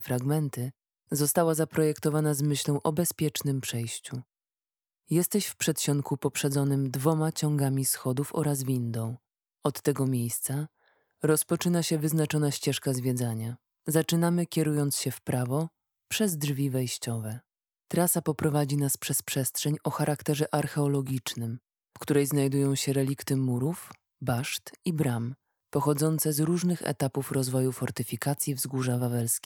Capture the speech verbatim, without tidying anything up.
fragmenty, została zaprojektowana z myślą o bezpiecznym przejściu. Jesteś w przedsionku poprzedzonym dwoma ciągami schodów oraz windą. Od tego miejsca rozpoczyna się wyznaczona ścieżka zwiedzania. Zaczynamy kierując się w prawo przez drzwi wejściowe. Trasa poprowadzi nas przez przestrzeń o charakterze archeologicznym, w której znajdują się relikty murów, baszt i bram, pochodzące z różnych etapów rozwoju fortyfikacji Wzgórza Wawelskiego.